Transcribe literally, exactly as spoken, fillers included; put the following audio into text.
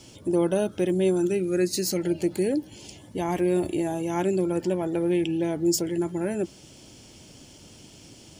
இதோட பெருமையை வந்து விவரித்து சொல்கிறதுக்கு யாரும் யாரும் இந்த உலகத்தில் வல்லவரே இல்லை அப்படின்னு சொல்லிட்டு என்ன பண்ணுறாரு,